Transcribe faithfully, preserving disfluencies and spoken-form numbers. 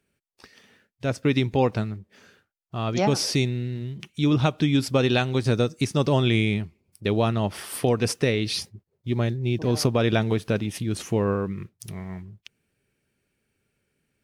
That's pretty important uh, because yeah. in you will have to use body language that it's not only the one of for the stage. You might need yeah. also body language that is used for um,